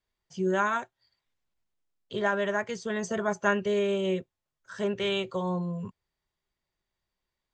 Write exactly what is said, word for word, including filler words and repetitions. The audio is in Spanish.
ciudad y la verdad que suelen ser bastante gente con